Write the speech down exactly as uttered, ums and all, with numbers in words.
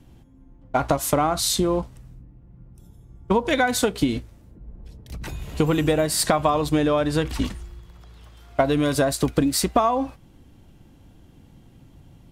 Catafrácio. Eu vou pegar isso aqui. Que eu vou liberar esses cavalos melhores aqui. Cadê meu exército principal?